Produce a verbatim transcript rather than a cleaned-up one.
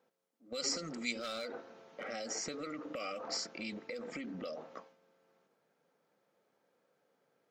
Vasant Vihar has several parks in every block.